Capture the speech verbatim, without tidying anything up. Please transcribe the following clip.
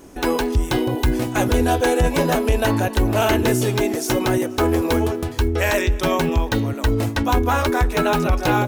Amina berengin amina katungane singini soma ye puningo eri tongo kolo papa kakena tata